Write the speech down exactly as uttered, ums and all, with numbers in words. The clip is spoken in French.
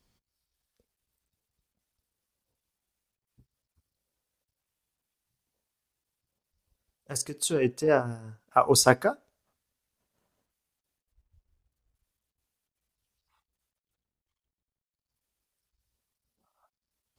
Est-ce que tu as été à, à Osaka?